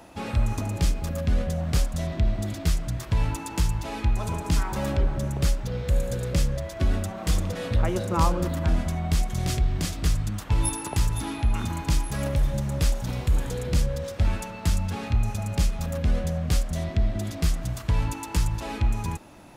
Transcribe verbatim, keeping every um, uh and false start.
Ayos na ako yun.